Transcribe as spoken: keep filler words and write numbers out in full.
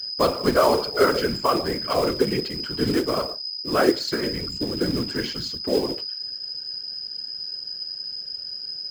but without urgent funding, our ability to deliver life-saving food and nutrition support